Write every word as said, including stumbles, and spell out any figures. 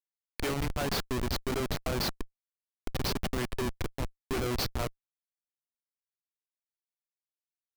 The only high school is Willows High School, which is situated on Willows Avenue.